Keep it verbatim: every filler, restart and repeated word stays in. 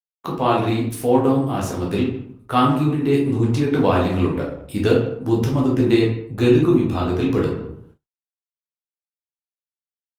പാലരി ഫോഡോം ആശ്രമത്തിൽ കാങ്ക്യൂരിന്റെ നൂറ്റിയെട്ട് വാല്യങ്ങളുണ്ട്. ഇത് ബുദ്ധമതത്തിന്റെ ഗലുഗ് വിഭാഗത്തിൽപ്പെടും.